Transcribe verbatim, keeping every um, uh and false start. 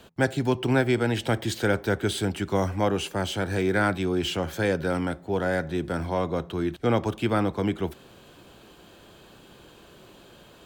Meghívottunk nevében is nagy tisztelettel köszöntjük a Marosvásárhelyi Rádió és a Fejedelmek Kora Erdélyben hallgatóit. Jó napot kívánok a mikrofon.